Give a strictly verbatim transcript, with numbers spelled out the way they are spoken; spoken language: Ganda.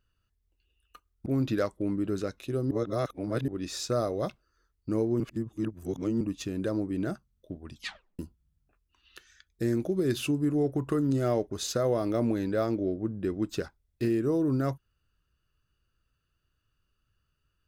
Puntira ku mbiro za kilomita omali buli ssaawa n'obunnyindu kyenda mu bina ku buli kikumi. Enkuba esuubirwa okutonnya awo ku ssaawa nga mwenda ng'obudde bukya era olunaku